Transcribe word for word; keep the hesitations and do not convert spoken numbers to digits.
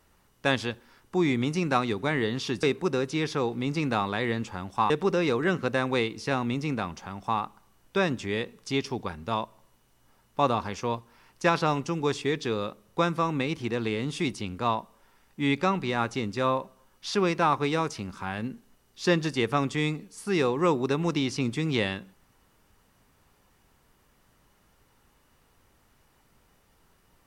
但是不与民进党有关人士不得接受民进党来人传话，也不得有任何单位向民进党传话，断绝接触管道。报道还说，加上中国学者、官方媒体的连续警告，与冈比亚建交、世卫大会邀请函，甚至解放军似有若无的目的性军演，